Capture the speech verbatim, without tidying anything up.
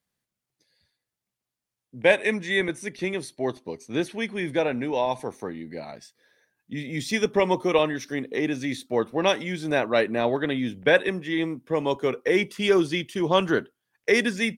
BetMGM, it's the king of sportsbooks. This week, we've got a new offer for you guys. You, you see the promo code on your screen, A to Z Sports. We're not using that right now. We're going to use BetMGM promo code A T O Z two hundred. A to Z